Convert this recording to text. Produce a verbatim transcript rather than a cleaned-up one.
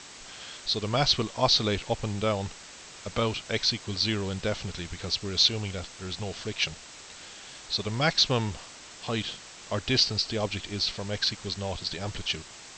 So the mass will oscillate up and down about x equals zero indefinitely, because we're assuming that there is no friction. So the maximum height or distance the object is from x equals naught is the amplitude.